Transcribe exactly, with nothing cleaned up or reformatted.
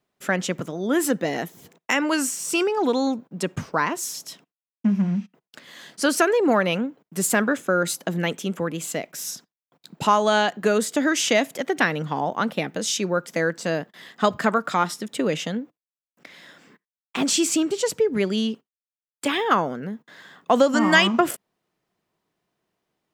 friendship with Elizabeth and was seeming a little depressed. Mm-hmm. So Sunday morning, December first of nineteen forty-six, Paula goes to her shift at the dining hall on campus. She worked there to help cover cost of tuition. And she seemed to just be really down. Although the Aww. night before,